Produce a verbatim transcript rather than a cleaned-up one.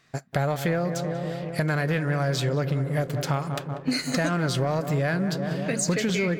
Battlefield, and then I didn't realize you're looking at the top down as well at the end, which was really